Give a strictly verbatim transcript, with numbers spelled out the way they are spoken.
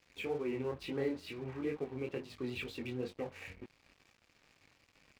Envoyez-nous un petit mail si vous voulez qu'on vous mette à disposition ces business plans.